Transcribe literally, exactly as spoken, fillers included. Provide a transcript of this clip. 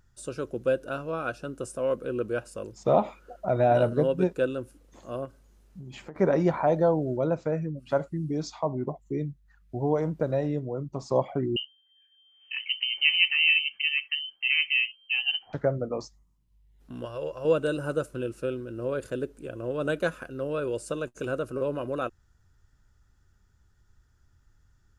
خمستاشر كوباية قهوة عشان تستوعب ايه اللي بيحصل. صح. انا انا لان هو بجد بيتكلم في... اه مش فاكر اي حاجه ولا فاهم ومش عارف مين بيصحى بيروح فين وهو امتى نايم وامتى صاحي. مش هكمل اصلا. ما هو هو ده الهدف من الفيلم، ان هو يخليك، يعني هو نجح ان هو يوصل لك الهدف اللي هو معمول على